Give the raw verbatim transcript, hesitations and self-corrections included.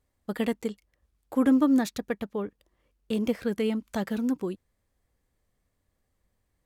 അപകടത്തിൽ കുടുംബം നഷ്ടപ്പെട്ടപ്പോൾ എൻറെ ഹൃദയം തകർന്നുപോയി.